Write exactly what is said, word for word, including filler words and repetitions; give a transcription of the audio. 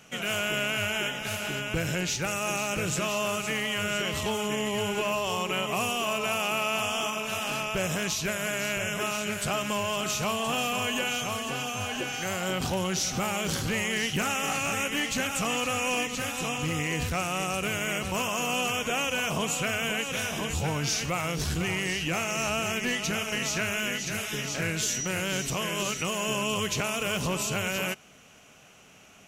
بهشت ارزانی خوبان عالم، بهشت من تماشای خوشبختی یعنی که تو را میخره مادر حسین، خوشبختی یعنی که میشه اسم تو نوکر حسین.